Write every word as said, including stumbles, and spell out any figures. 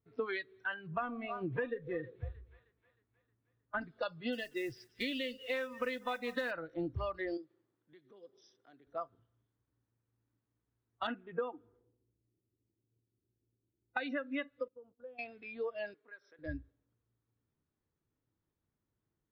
to it and bombing villages and communities, killing everybody there, including the goats and the cows and the dog. I have yet to complain the U N President